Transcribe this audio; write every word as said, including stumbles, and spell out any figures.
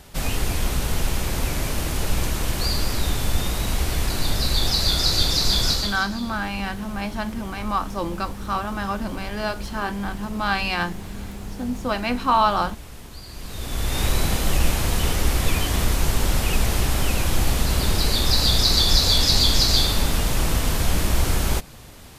นะทำไมอ่ะทำไมฉันถึงไม่เหมาะสมกับเขาทำไมเขาถึงไม่เลือกฉันนะทำไมอ่ะฉันสวยไม่พอเหรอ